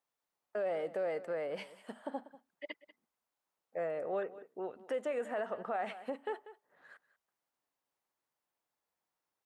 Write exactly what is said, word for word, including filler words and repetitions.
对对对，对我我对这个猜的很快。